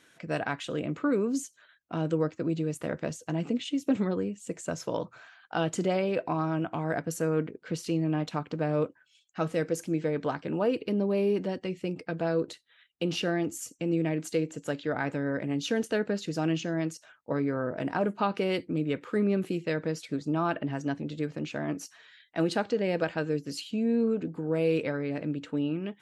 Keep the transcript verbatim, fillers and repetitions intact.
that actually improves uh, the work that we do as therapists. And I think she's been really successful. Uh, today on our episode, Christine and I talked about how therapists can be very black and white in the way that they think about insurance in the United States. It's like you're either an insurance therapist who's on insurance, or you're an out-of-pocket, maybe a premium fee therapist who's not and has nothing to do with insurance. And we talked today about how there's this huge gray area in between